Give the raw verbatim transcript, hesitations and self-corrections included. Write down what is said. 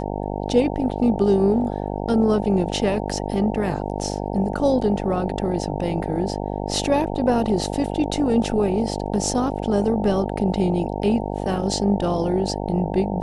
J. Pinckney Bloom, unloving of checks and drafts, in the cold interrogatories of bankers, strapped about his fifty-two inch waist a soft leather belt containing eight thousand dollars in big